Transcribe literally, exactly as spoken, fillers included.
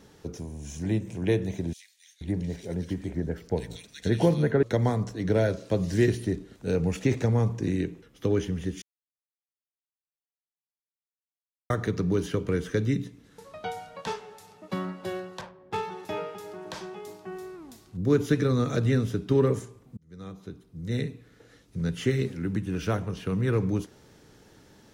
в летних или зимних олимпийских видах спорта. Рекордное количество команд играет под двести, мужских команд и сто восемьдесят четыре. Как это будет все происходить? Будет сыграно одиннадцать туров, двенадцать дней и ночей. Любители шахмат всего мира будут